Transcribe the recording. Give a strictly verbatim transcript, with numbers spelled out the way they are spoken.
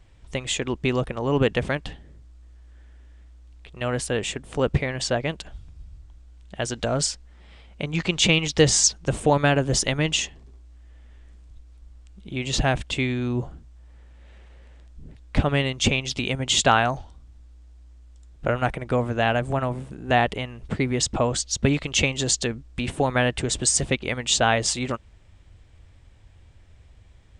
things should be looking a little bit different. You can notice that it should flip here in a second, as it does. And you can change this, the format of this image. You just have to come in and change the image style. But I'm not going to go over that. I've went over that in previous posts. But you can change this to be formatted to a specific image size, so you don't